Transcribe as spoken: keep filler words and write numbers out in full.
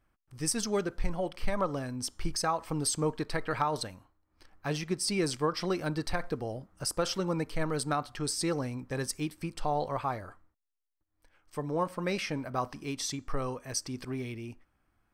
This is where the pinhole camera lens peeks out from the smoke detector housing. As you can see, is virtually undetectable, especially when the camera is mounted to a ceiling that is eight feet tall or higher. For more information about the H C Pro S D three eighty,